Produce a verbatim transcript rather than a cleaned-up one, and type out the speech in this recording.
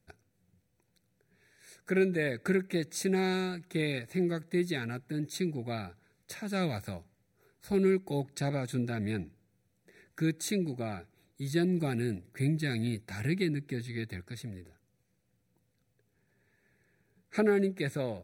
그런데 그렇게 친하게 생각되지 않았던 친구가 찾아와서 손을 꼭 잡아준다면 그 친구가 이전과는 굉장히 다르게 느껴지게 될 것입니다. 하나님께서